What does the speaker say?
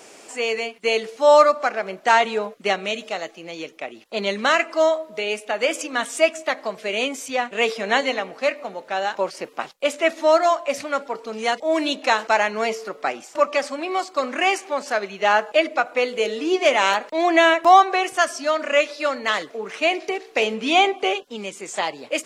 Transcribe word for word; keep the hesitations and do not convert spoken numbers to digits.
Sede del Foro Parlamentario de América Latina y el Caribe, en el marco de esta décima sexta Conferencia Regional de la Mujer convocada por CEPAL. Este foro es una oportunidad única para nuestro país, porque asumimos con responsabilidad el papel de liderar una conversación regional urgente, pendiente y necesaria.